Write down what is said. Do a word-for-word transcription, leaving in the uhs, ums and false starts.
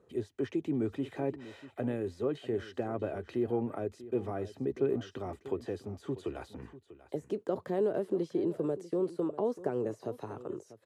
ist, besteht die Möglichkeit, eine solche Sterbeerklärung als Beweismittel in Strafprozessen zuzulassen. Es gibt auch keine öffentliche Information zum Ausgang des Verfahrens.